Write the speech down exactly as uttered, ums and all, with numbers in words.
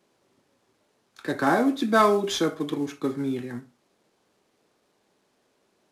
Какая у тебя лучшая подружка в мире?